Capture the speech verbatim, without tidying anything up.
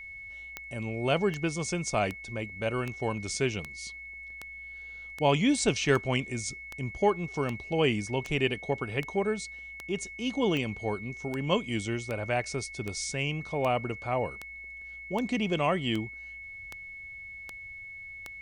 and leverage business insight to make better informed decisions. While use of SharePoint is important for employees located at corporate headquarters, it's equally important for remote users that have access to the same collaborative power. One could even argue